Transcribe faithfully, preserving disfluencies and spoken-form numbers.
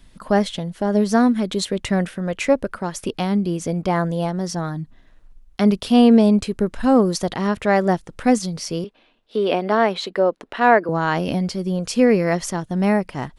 Question. Father Zam had just returned from a trip across the Andes and down the Amazon, and came in to propose that after I left the presidency, he and I should go up the Paraguay into the interior of South America.